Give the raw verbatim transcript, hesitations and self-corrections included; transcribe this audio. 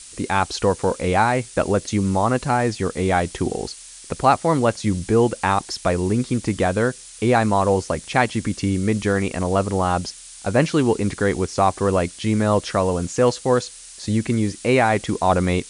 the app store for A I that lets you monetize your A I tools. The platform lets you build apps by linking together A I models like ChatGPT, Midjourney, and Eleven Labs. Eventually will integrate with software like Gmail, Trello, and Salesforce, so you can use A I to automate